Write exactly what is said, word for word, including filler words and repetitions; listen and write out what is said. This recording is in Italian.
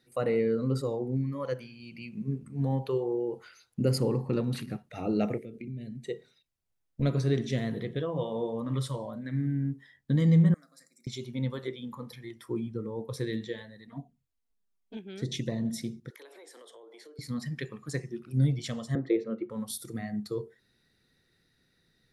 Fare, non lo so, un ora di di m moto da solo con la musica a palla probabilmente. Una cosa del genere, però non lo so, nem non è nemmeno una cosa che ti dice ti viene voglia di incontrare il tuo idolo o cose del genere, no? Se Mh-mh. ci pensi, perché alla fine sono soldi, i soldi sono sempre qualcosa che d noi diciamo sempre che sono tipo uno strumento.